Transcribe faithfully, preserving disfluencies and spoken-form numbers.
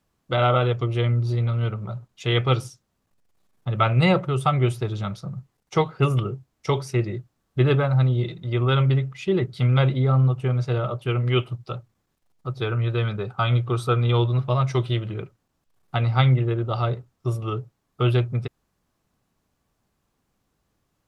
Beraber yapabileceğimize inanıyorum ben. Şey yaparız. Hani ben ne yapıyorsam göstereceğim sana. Çok hızlı, çok seri. Bir de ben hani y- yılların birikmişiyle kimler iyi anlatıyor mesela atıyorum YouTube'da. Atıyorum Udemy'de. Hangi kursların iyi olduğunu falan çok iyi biliyorum. Hani hangileri daha hızlı, özet nitelikli.